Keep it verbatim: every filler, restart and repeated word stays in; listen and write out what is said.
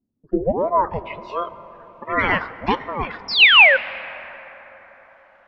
Étudiant, numéro découverte.